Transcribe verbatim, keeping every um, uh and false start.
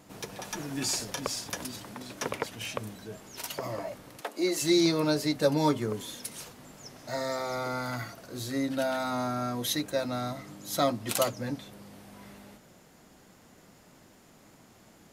This, this, this, this machine is there. Alright. Hizi unaziita modules. Uh, zinahusika na sound department.